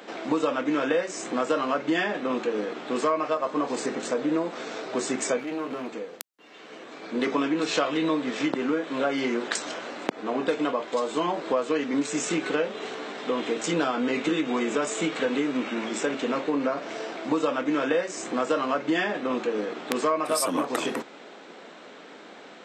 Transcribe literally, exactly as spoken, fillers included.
boza na bino à l'aise naza na bien donc toza na kaka pona ko sepekisa bino ko sekisa bino donc ndeko na bino Charlie non vie de loin ngai yo na utaki na ba poison poison ebimisi sucre donc tina maigri boza sucre ndi misali ke nakonda boza na bino à l'aise naza na bien donc toza na kaka pona ko sepekisa